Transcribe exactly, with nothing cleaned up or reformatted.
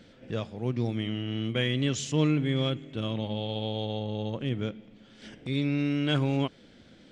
يخرج من بين الصلب والترائب إنه